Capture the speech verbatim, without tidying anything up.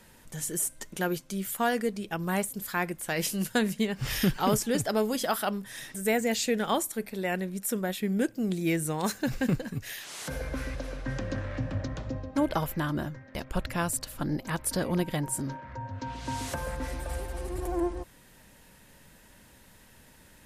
Das ist, glaube ich, die Folge, die am meisten Fragezeichen bei mir auslöst, aber wo ich auch am sehr, sehr schöne Ausdrücke lerne, wie zum Beispiel Mückenliaison. Notaufnahme, der Podcast von Ärzte ohne Grenzen.